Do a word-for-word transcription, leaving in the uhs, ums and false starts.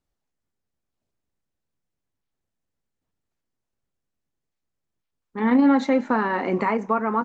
يعني انا شايفه انت عايز بره